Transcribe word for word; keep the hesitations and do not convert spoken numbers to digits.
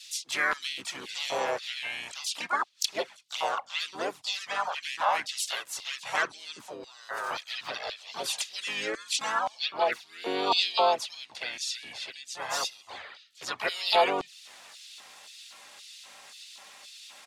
Jeremy to uh, housekeeper. Yep, uh, I live in Alabama. I mean, I just had, I've had one for uh, almost twenty years now. My wife really wants one, Casey. She needs to have one. Because apparently I don't